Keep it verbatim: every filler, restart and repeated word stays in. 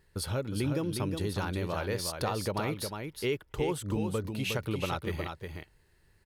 مظہر سمجھے جانے والے اسٹالگمائٹس ایک ٹھوس گنبد کی شکل بناتے ہیں۔